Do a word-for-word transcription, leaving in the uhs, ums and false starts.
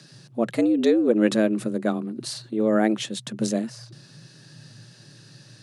What can you do in return for the garments you are anxious to possess?